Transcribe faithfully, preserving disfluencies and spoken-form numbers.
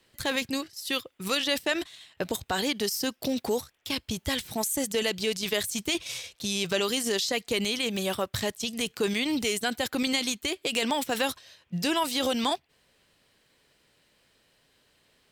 Être avec nous sur Vosges F M pour parler de ce concours Capitale française de la biodiversité qui valorise chaque année les meilleures pratiques des communes, des intercommunalités, également en faveur de l'environnement.